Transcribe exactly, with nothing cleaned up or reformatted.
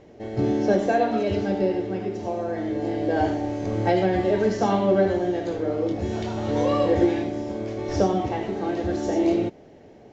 So I sat on the edge of my bed with my guitar, and, and uh, I learned every song Loretta Lynn ever wrote, every song Kathy Klein ever sang.